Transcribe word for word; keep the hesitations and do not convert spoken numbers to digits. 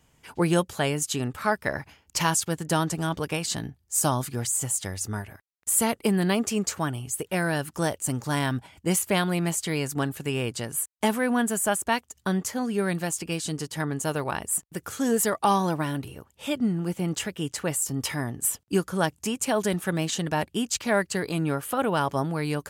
where you'll play as June Parker, tasked with a daunting obligation: solve your sister's murder. Set in the nineteen twenties, the era of glitz and glam, this family mystery is one for the ages. Everyone's a suspect until your investigation determines otherwise. The clues are all around you, hidden within tricky twists and turns. You'll collect detailed information about each character in your photo album, where you'll